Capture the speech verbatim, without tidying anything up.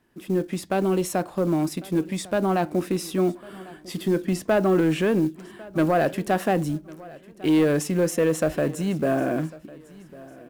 tu ne puisses pas dans les sacrements, si tu ne puisses pas dans la confession, si tu ne puisses pas dans le jeûne, ben voilà, tu t'affadis. Et euh, si le ciel s'affadit, ben,